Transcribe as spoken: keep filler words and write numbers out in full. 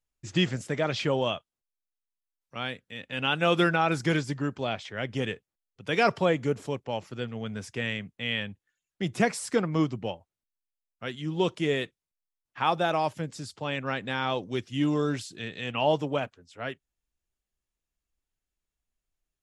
This defense, they got to show up, right? And, and I know they're not as good as the group last year. I get it. But they got to play good football for them to win this game. And, I mean, Texas is going to move the ball, right? You look at how that offense is playing right now with Ewers and, and all the weapons, right?